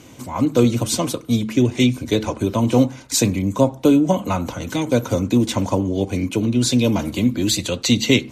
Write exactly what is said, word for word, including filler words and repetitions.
反對以及三十二票棄權嘅投票當中，成員國對烏克蘭提交嘅強調尋求和平重要性嘅文件表示咗支持。